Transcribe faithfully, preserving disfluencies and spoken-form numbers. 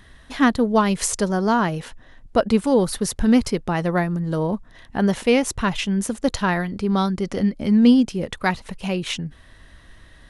He had a wife still alive, but divorce was permitted by the Roman law, and the fierce passions of the tyrant demanded an immediate gratification.